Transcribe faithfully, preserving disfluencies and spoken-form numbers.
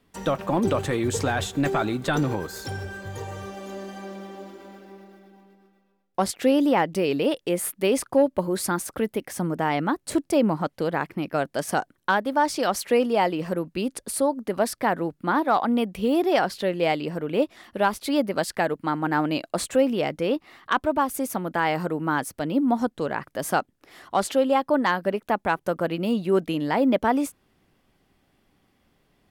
dot com dot a u slash nepali जानुहोस्। Australia डेले yes देशको बहुसांस्कृतिक समुदायमा छुट्टै महत्त्व राख्ने गर्दछ। आदिवासी अस्ट्रेलियालीहरू बीच शोक दिवसका रूपमा र अन्य धेरै अस्ट्रेलियालीहरूले राष्ट्रिय दिवसका रूपमा मनाउने अस्ट्रेलिया डे आप्रवासी समुदायहरू माझ पनि महत्त्व राख्दछ। अस्ट्रेलियाको नागरिकता प्राप्त गरिने यो दिनलाई नेपाली